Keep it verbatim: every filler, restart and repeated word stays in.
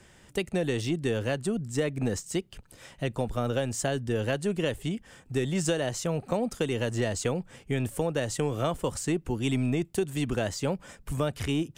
technologie de radiodiagnostic. Elle comprendra une salle de radiographie, de l'isolation contre les radiations et une fondation renforcée pour éliminer toute vibration pouvant créer